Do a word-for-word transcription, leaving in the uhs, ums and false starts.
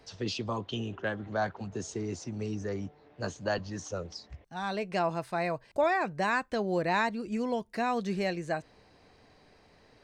O Festival King Crab que vai acontecer esse mês aí na cidade de Santos. Ah, legal, Rafael. Qual é a data, o horário e o local de realização?